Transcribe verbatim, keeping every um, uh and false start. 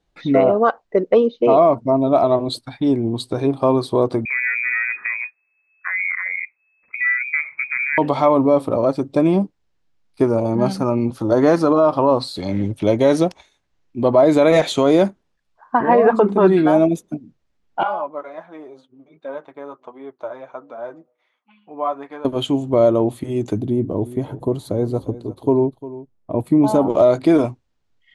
مش لا. وقت لأي شيء. اه فانا لا، انا مستحيل مستحيل خالص وقت الج- بحاول بقى في الاوقات التانية كده، يعني مم. مثلا في الاجازة بقى خلاص، يعني في الاجازة ببقى عايز اريح شوية عايزة وانزل اخد تدريب. يعني هدنة. انا مثلا اه اه. بريح لي اسبوعين ثلاثة كده، الطبيعي بتاع اي حد عادي. وبعد كده بشوف بقى لو في تدريب او في كورس عايز اخد ادخله، او في اه. مسابقة كده.